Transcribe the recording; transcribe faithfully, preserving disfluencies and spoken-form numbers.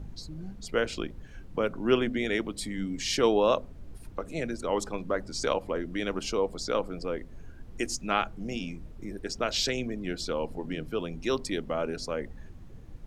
especially, but really being able to show up. Again, this always comes back to self, like being able to show up for self, and it's like, it's not me. It's not shaming yourself or being feeling guilty about it. It's like,